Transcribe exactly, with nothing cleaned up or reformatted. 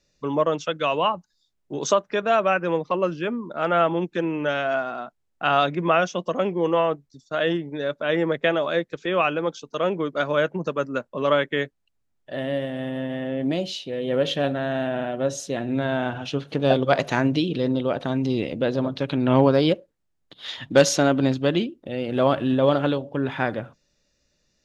بالمره نشجع بعض. وقصاد كده بعد ما نخلص جيم انا ممكن آه، اجيب معايا شطرنج ونقعد في اي في اي مكان او اي كافيه واعلمك شطرنج ويبقى هوايات متبادله، ولا رايك ايه؟ آه ماشي يا باشا. انا بس يعني انا هشوف كده الوقت عندي، لان الوقت عندي بقى زي ما قلت لك ان هو ضيق. بس انا بالنسبه لي آه، لو لو انا غالب كل حاجه